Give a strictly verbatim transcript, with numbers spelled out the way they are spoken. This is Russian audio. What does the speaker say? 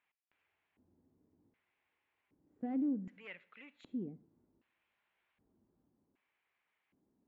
салют сбер включи